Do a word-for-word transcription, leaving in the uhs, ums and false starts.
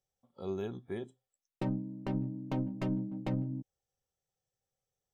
a little bit.